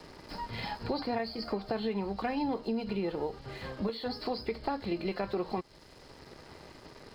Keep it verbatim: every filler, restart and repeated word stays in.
После российского вторжения в Украину эмигрировал. Большинство спектаклей, для которых он